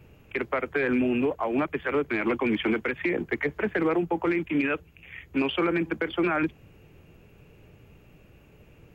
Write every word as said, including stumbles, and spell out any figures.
cualquier parte del mundo, aún a pesar de tener la condición de presidente, que es preservar un poco la intimidad, no solamente personal,